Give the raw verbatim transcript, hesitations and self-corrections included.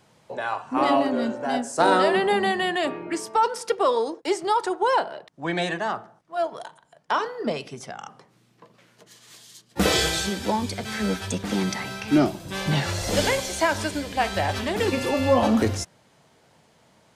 Now, how no, no, does no, that no. sound? No, no, no, no, no, no. Responsible is not a word. We made it up. Well, unmake it up. She won't approve Dick Van Dyke. No. No. The Ventus house doesn't look like that. No, no, it's all wrong. It's